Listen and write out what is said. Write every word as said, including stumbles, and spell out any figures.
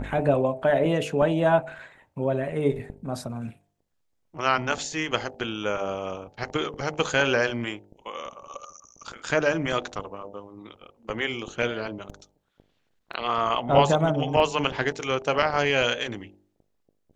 حاجة واقعية شوية ولا إيه مثلا؟ انا عن نفسي بحب ال بحب بحب الخيال العلمي. خيال علمي اكتر، ب- ب- بميل للخيال العلمي اكتر. انا أو معظم كمان. معظم الحاجات اللي بتابعها هي انمي.